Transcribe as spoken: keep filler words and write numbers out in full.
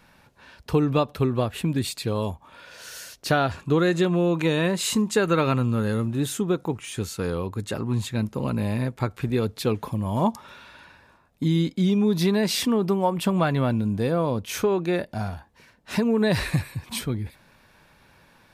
돌밥 돌밥 힘드시죠? 자, 노래 제목에 신자 들어가는 노래 여러분들이 수백 곡 주셨어요. 그 짧은 시간 동안에 박피디 어쩔 코너. 이 이무진의 신호등 엄청 많이 왔는데요. 추억의 아 행운의 추억이